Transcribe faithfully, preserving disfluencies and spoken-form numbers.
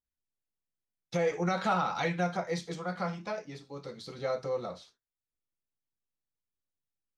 O sea, una caja, hay una ca- es, es una cajita y es un botón que usted lo lleva a todos lados.